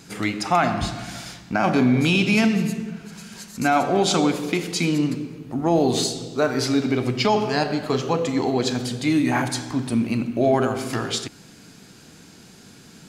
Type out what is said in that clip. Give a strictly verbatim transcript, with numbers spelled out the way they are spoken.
three times. Now the median, now also with fifteen rolls, that is a little bit of a job there, because what do you always have to do? You have to put them in order first.